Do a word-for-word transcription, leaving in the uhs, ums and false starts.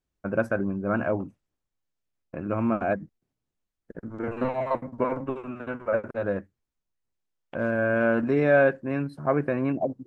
المدرسة اللي من زمان قوي، اللي هم قد- بنقعد برضه نبقى تلاتة. آه ليا اتنين صحابي تانيين قبل